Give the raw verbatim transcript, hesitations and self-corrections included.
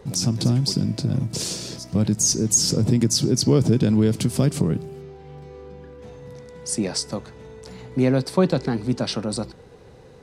sometimes, and uh, but it's it's I think it's it's worth it, and we have to fight for it. Sziasztok! Mielőtt folytatnánk vitasorozat,